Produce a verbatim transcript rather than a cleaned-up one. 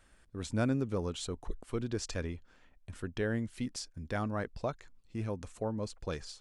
There was none in the village so quick-footed as Teddy, and for daring feats and downright pluck he held the foremost place.